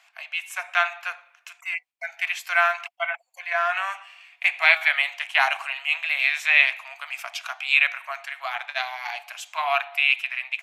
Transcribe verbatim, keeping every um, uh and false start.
A Ibiza tanto, tutti, tanti ristoranti parlano italiano e poi ovviamente, chiaro, con il mio inglese comunque mi faccio capire per quanto riguarda i trasporti, chiedere indicazioni